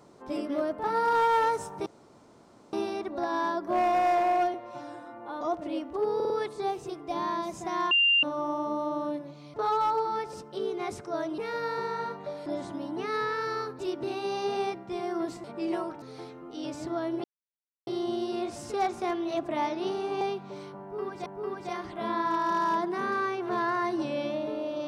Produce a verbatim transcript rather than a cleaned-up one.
Ты мой пастырь благой, о, прибудь же всегда со мной. Путь и на склоне, слышь меня, тебе ты услуг, и свой мир сердцем мне пролей, путь, путь охраной моей.